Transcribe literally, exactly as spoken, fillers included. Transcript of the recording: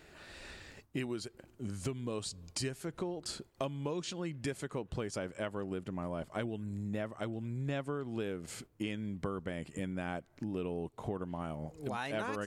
It was the most difficult, emotionally difficult place I've ever lived in my life. I will never, I will never live in Burbank in that little quarter mile. Why ever not?